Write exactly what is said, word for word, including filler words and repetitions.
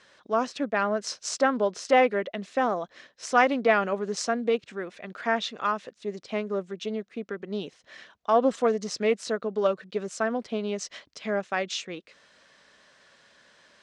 lost her balance, stumbled, staggered, and fell, sliding down over the sun-baked roof and crashing off it through the tangle of Virginia creeper beneath, all before the dismayed circle below could give a simultaneous, terrified shriek.